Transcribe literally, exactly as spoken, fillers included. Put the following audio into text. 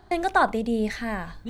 เพื่อนก็ตอบดีๆค่ะ